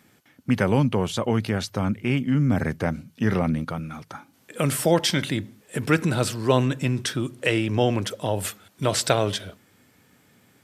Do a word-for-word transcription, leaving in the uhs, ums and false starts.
Mitä Lontoossa oikeastaan ei ymmärretä Irlannin kannalta? Unfortunately, Britain has run into a moment of nostalgia.